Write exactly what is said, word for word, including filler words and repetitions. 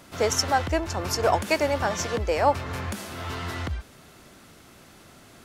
개수만큼 점수를 얻게 되는 방식인데요.